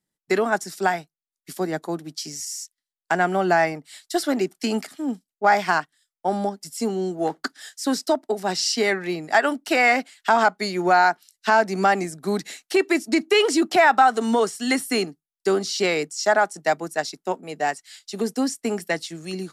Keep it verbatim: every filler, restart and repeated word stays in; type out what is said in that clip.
they don't have to fly before they are called witches. And I'm not lying. Just when they think, hmm, why her? Or more, the thing won't work. So stop oversharing. I don't care how happy you are, how the man is good. Keep it, the things you care about the most, listen, don't share it. Shout out to Dabota. She taught me that. She goes, those things that you really